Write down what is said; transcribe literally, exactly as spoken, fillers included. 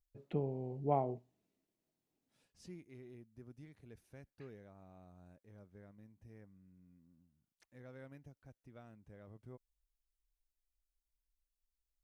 detto wow. Sì, e e devo dire che l'effetto era era veramente mhmm, era veramente accattivante, era proprio